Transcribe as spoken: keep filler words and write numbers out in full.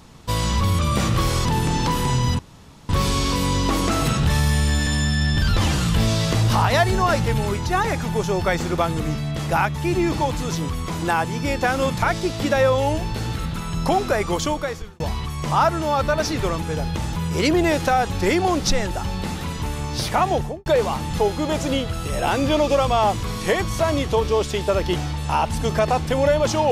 流行りのアイテムをいち早くご紹介する番組楽器流行通信ナビゲーターのタキッキだよ。今回ご紹介するのはパールの新しいドラムペダルエリミネーターデイモンチェーンだ。しかも今回は特別にデランジョのドラマーテツさんに登場していただき熱く語ってもらいましょう。